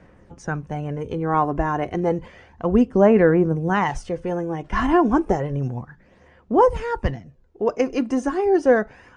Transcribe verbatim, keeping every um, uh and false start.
something and, and you're all about it. And then a week later, even less, you're feeling like, God, I don't want that anymore. What's happening? Well, if, if desires are,